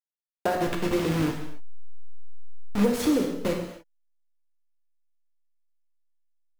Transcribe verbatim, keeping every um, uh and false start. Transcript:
Pas de trouver les mots. Voici les faits.